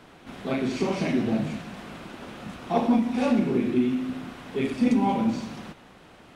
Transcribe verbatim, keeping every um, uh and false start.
like the Shawshank Redemption. How compelling would it be if Tim Robbins